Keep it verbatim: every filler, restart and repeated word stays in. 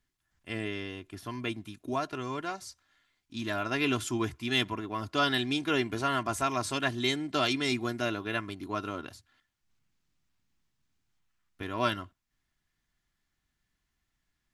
eh, que son veinticuatro horas, y la verdad que lo subestimé, porque cuando estaba en el micro y empezaron a pasar las horas lento, ahí me di cuenta de lo que eran veinticuatro horas. Pero bueno,